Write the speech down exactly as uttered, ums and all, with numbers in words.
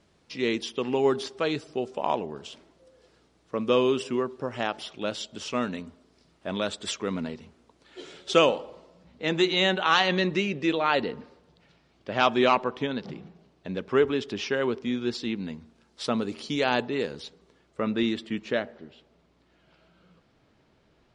differentiates the Lord's faithful followers from those who are perhaps less discerning and less discriminating. So, in the end, I am indeed delighted to have the opportunity and the privilege to share with you this evening some of the key ideas from these two chapters.